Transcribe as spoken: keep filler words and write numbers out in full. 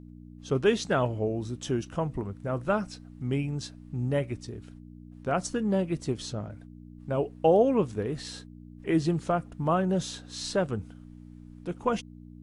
So this now holds the two's complement. Now that means negative. That's the negative sign. Now all of this is in fact minus seven. The question